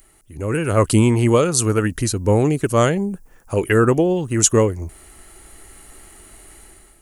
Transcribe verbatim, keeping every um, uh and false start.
You noted how keen he was with every piece of bone he could find, how irritable he was growing.